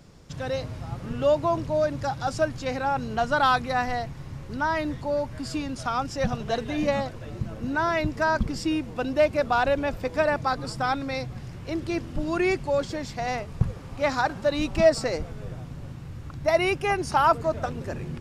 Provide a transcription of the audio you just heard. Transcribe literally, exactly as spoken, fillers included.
करे लोगों को इनका असल चेहरा नज़र आ गया है। ना इनको किसी इंसान से हमदर्दी है, ना इनका किसी बंदे के बारे में फ़िक्र है। पाकिस्तान में इनकी पूरी कोशिश है कि हर तरीके से तहरीक इंसाफ को तंग करें।